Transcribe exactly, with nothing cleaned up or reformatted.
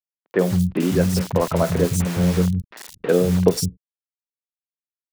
ter um filho, assim, colocar uma criança no mundo. Eu tô